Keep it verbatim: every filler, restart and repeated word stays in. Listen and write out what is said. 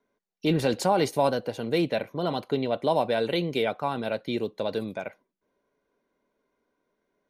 Ilmselt saalist vaadates on veider, mõlemad kõnnivad lava peal ringi ja kaamera tiirutavad ümber.